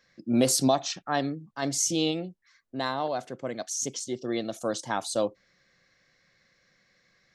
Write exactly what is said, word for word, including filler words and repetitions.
mismatch I'm I'm seeing now after putting up sixty-three in the first half. So